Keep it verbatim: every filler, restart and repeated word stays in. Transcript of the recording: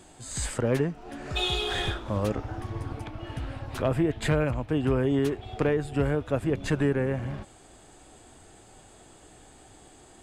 Friday और काफ़ी अच्छा है यहाँ पे जो है, ये प्राइस जो है काफ़ी अच्छे दे रहे हैं।